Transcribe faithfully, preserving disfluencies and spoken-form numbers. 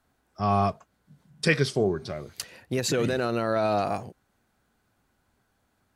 Uh, take us forward, Tyler. Yeah. So then on our uh,